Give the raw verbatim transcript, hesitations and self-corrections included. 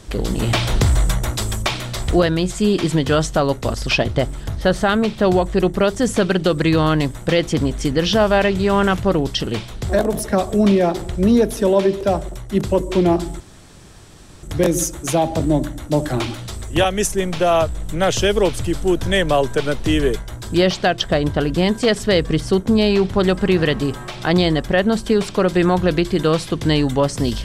unije. U emisiji između ostalog poslušajte. Sa samita u okviru procesa Brdo-Brioni predsjednici država regiona poručili: Evropska unija nije cjelovita i potpuna bez Zapadnog Balkana. Ja mislim da naš evropski put nema alternative. Vještačka inteligencija sve je prisutnije i u poljoprivredi, a njene prednosti uskoro bi mogle biti dostupne i u Bosni i